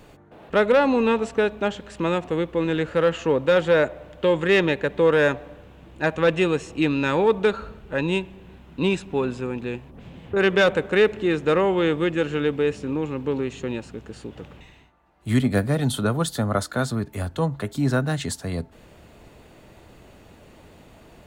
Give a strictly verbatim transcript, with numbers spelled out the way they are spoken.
Программу, надо сказать, наши космонавты выполнили хорошо. Даже то время, которое отводилось им на отдых, они не использовали. Ребята крепкие, здоровые, выдержали бы, если нужно было, еще несколько суток. Юрий Гагарин с удовольствием рассказывает и о том, какие задачи стоят